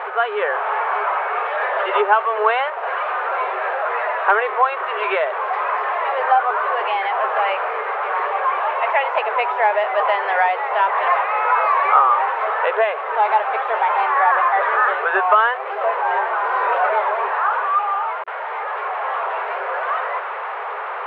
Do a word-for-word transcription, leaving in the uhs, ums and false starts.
He's right here. Did you help him win? How many points did you get? It was level two again. It was like, I tried to take a picture of it, but then the ride stopped and it went. Oh. Hey, Pay. So I got a picture of my hand grabbing her. Was it fun?